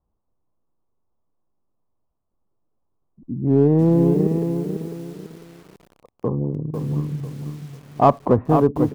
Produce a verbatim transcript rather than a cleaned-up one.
ये आप question repeat